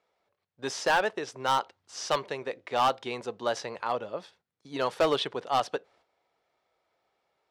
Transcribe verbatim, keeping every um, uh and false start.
The Sabbath is not something that God gains a blessing out of, you know, fellowship with us, but